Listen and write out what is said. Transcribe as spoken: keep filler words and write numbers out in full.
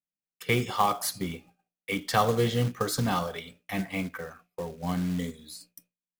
Kate Hawkesby, a television personality and anchor for One News.